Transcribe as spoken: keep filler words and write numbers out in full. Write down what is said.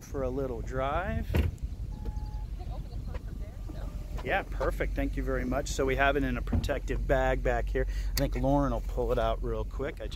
For a little drive. Yeah, perfect. Thank you very much. So we have it in a protective bag back here. I think Lauren will pull it out real quick. I